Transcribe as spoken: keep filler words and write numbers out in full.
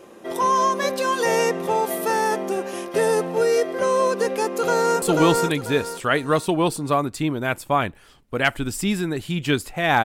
Russell Wilson exists, right? Russell Wilson's on the team, and that's fine. But after the season that he just had,